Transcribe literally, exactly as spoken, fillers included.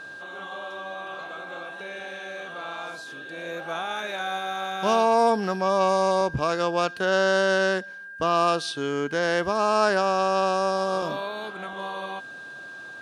Om Namo Bhagavate Vasudevaya.